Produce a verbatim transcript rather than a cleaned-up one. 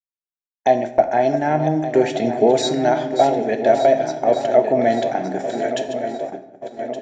Eine Vereinnahmung durch den großen Nachbarn wird dabei als Hauptargument angeführt.